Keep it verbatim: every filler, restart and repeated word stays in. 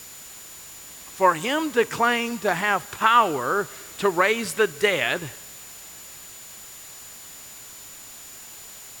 For him to claim to have power to raise the dead